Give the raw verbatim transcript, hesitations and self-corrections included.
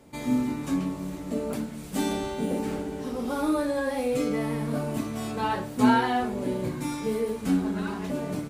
wanna lay down by the fire with you.